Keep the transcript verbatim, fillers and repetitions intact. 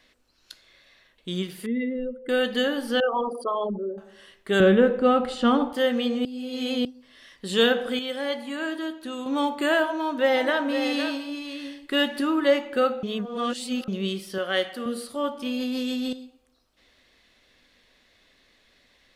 Ils furent que deux heures ensemble, que le coq chante minuit. Je prierai Dieu de tout mon cœur, mon bel ami, que tous les coqs dimanche nuit seraient tous rôtis.